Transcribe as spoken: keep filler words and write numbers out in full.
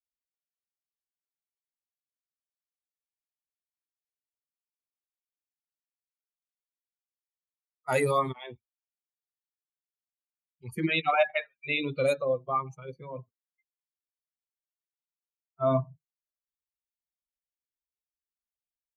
ايوه انا عارف. وفي مدينه رايح حته اثنين وثلاثه واربعه مش عارف ايه ورا. اه.